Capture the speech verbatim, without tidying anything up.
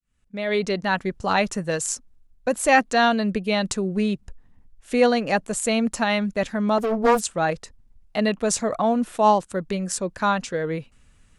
Mary did not reply to this, but sat down and began to weep, feeling at the same time that her mother was right, and it was her own fault for being so contrary.